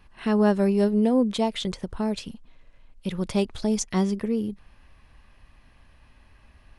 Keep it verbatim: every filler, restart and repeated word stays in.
However, you have no objection to the party. It will take place as agreed.